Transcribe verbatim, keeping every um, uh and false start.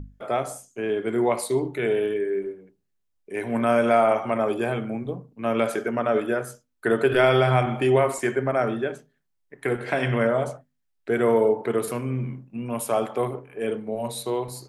cataratas eh, del Iguazú, que es una de las maravillas del mundo, una de las siete maravillas. Creo que ya las antiguas siete maravillas, creo que hay nuevas, pero, pero son unos saltos hermosos